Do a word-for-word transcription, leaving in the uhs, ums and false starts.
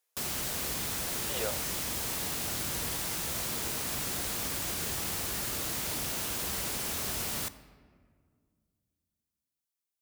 vier.